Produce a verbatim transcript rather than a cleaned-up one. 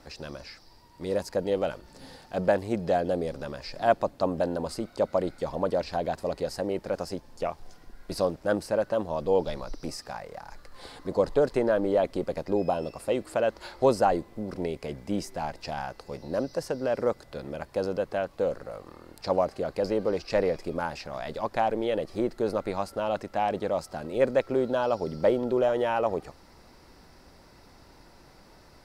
és nemes. Méreckednél velem? Ebben hidd el, nem érdemes. Elpattam bennem a szitja, paritja, ha magyarságát valaki a szemétre taszítja. Viszont nem szeretem, ha a dolgaimat piszkálják. Mikor történelmi jelképeket lóbálnak a fejük felett, hozzájuk kúrnék egy dísztárcsát, hogy nem teszed le rögtön, mert a kezedet eltörröm. Csavart ki a kezéből és cserélt ki másra, egy akármilyen, egy hétköznapi használati tárgyra, aztán érdeklődj nála, hogy beindul-e a nyála, hogy